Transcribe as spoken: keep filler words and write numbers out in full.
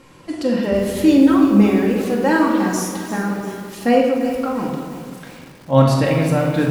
To her, fear not, Mary, for thou hast found favour with God. Und der Engel sagte